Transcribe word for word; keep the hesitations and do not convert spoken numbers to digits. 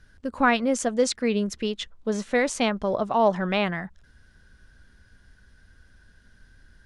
The quietness of this greeting speech was a fair sample of all her manner.